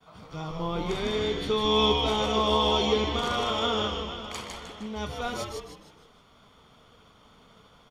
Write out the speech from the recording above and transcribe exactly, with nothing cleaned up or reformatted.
غمای تو برای من نفس